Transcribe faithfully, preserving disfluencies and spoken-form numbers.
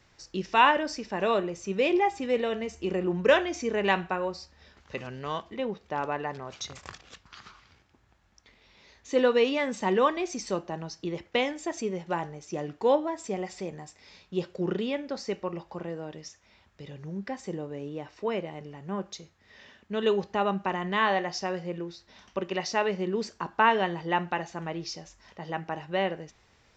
y faros y faroles, y velas y velones, y relumbrones y relámpagos, pero no le gustaba la noche. Se lo veía en salones y sótanos, y despensas y desvanes, y alcobas y alacenas, y escurriéndose por los corredores, pero nunca se lo veía afuera en la noche. No le gustaban para nada las llaves de luz, porque las llaves de luz apagan las lámparas amarillas, las lámparas verdes,